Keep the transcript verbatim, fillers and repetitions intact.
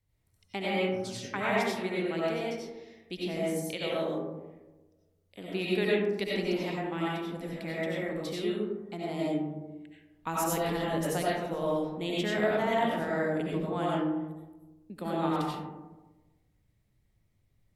And it, I actually really like it because it'll it'll be a good good thing to have in mind with the character in book two, and then also like kind of the cyclical nature of that of her in book one going off